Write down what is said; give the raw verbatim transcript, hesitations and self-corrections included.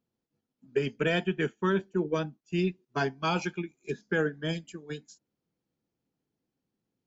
They bred the first one T by magically experimenting with